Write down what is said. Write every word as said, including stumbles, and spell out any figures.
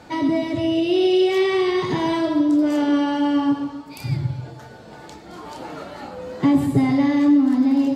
Adri ya Allah. Assalamualaikum.